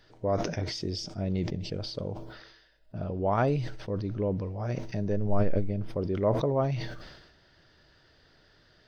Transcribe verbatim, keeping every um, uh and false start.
what axis I need in here. So uh, y for the global y, and then y again for the local y.